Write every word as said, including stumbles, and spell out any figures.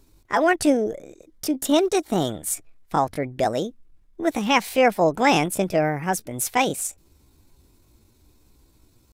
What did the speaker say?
I want to, to tend to things," faltered Billy, with a half-fearful glance into her husband's face.